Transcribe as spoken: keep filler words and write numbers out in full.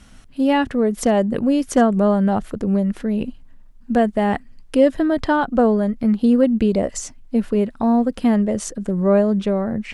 He afterwards said that we sailed well enough with the wind free, but that, give him a taut bowline and he would beat us, if we had all the canvas of the Royal George.